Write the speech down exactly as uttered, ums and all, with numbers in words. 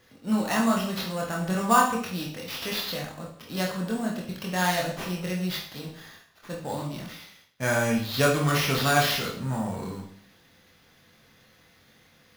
Ну, Ема озвучувала там дарувати квіти, що ще? От як ви думаєте, підкидає оці дровішки в це полум'я? Е, я думаю, що, знаєш, ну...